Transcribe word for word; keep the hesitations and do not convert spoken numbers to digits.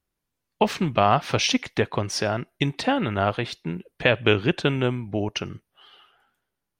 Offenbar verschickt der Konzern interne Nachrichten per berittenem Boten.